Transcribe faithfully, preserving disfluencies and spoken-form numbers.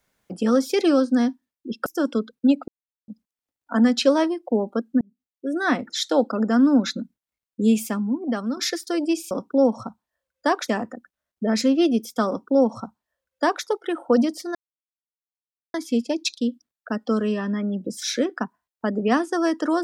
Дело серьезное, и качество тут не к нему. Она человек опытный, знает, что когда нужно. Ей самой давно шестой десяток плохо, так что так, даже видеть стало плохо, так что приходится носить очки, которые она не без шика подвязывает розовым